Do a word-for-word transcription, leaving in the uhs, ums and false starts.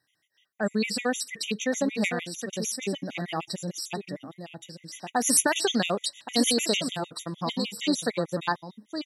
a resource for teachers and parents with a student on the autism spectrum. As a special note, and please take a note from home, please forgive them at home.